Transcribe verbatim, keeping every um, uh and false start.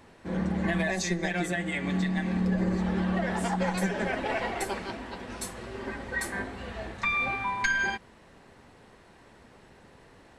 Nem esünk, mert az enyém, úgyhogy nem...